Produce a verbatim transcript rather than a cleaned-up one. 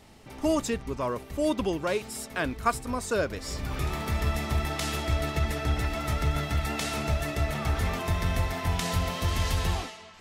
Ported with our affordable rates and customer service.